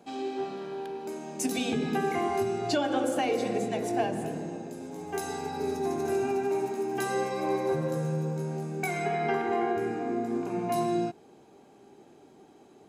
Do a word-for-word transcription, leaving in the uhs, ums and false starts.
to be joined on stage with this next person.